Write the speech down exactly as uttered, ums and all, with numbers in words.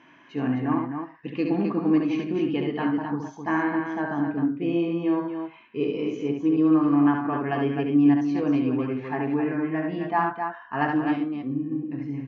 no? Perché comunque, come dici tu, richiede tanta costanza, tanto impegno, e se quindi uno non ha proprio la determinazione di voler fare quello nella vita, alla fine